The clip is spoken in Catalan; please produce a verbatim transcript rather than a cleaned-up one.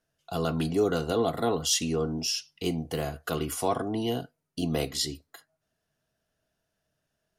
a la millora de les relacions entre Califòrnia i Mèxic.